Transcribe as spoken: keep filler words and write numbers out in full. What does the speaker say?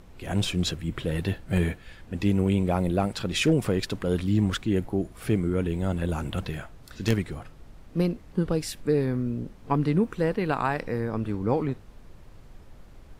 gerne synes, at vi er platte. Øh, men det er nu engang en lang tradition for Ekstra Bladet lige måske at gå fem øre længere end alle andre der. Så det har vi gjort. Men Knud Brix, øh, om det er nu platte eller ej, øh, om det er ulovligt,